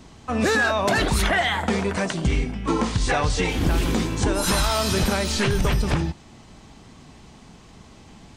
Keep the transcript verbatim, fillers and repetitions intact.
对牛弹琴一不小心，踏上金车，两人开始动成。